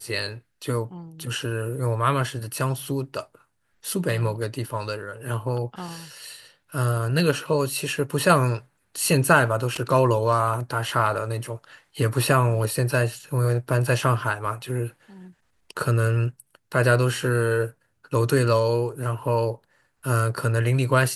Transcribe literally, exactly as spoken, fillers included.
间，就就嗯是因为我妈妈是江苏的，苏北某嗯个地方的人，然后，嗯呃，那个时候其实不像现在吧，都是高楼啊、大厦的那种，也不像我现在因为搬在上海嘛，就是嗯可能大家都是楼对楼，然后，呃，可能邻里关系。